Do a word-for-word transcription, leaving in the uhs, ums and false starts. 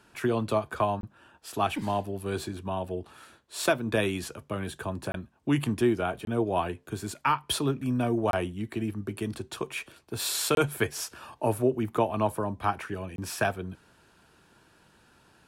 Patreon.com slash Marvel versus Marvel. Seven days of bonus content. We can do that. Do you know why? Because there's absolutely no way you could even begin to touch the surface of what we've got on offer on Patreon in seven